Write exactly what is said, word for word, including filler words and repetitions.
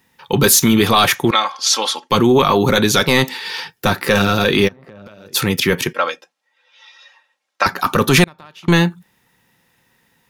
obecní vyhlášku na svoz odpadů a úhrady za ně, tak je co nejdříve připravit. Tak a protože natáčíme